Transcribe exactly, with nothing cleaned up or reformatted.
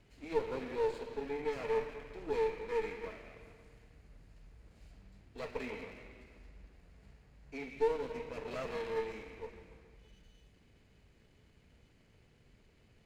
io voglio sottolineare due verità. La prima, il dono di parlare le lingue.